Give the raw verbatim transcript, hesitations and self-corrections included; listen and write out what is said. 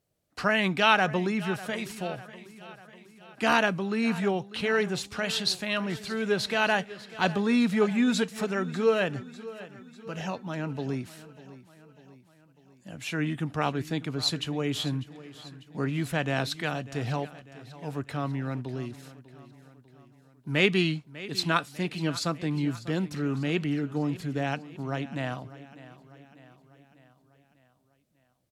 Praying, God, I believe you're faithful. God, I believe you'll carry this precious family through this. God, I, I believe you'll use it for their good, but help my unbelief. And I'm sure you can probably think of a situation where you've had to ask God to help overcome your unbelief. Maybe it's not thinking of something you've been through. Maybe you're going through that right now.